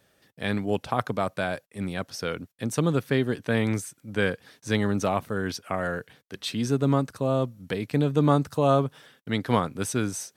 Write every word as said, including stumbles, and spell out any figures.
And we'll talk about that in the episode. And some of the favorite things that Zingerman's offers are the Cheese of the Month Club, Bacon of the Month Club. I mean, come on, this is